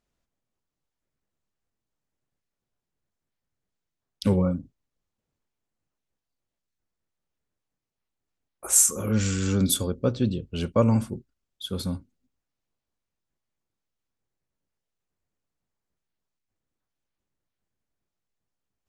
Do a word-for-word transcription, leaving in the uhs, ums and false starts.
Ouais. Ça, je ne saurais pas te dire. J'ai pas l'info sur ça.